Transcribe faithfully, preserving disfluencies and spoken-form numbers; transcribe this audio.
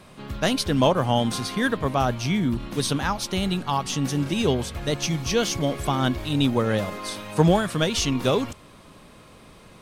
Bankston Motorhomes is here to provide you with some outstanding options and deals that you just won't find anywhere else. For more information, go to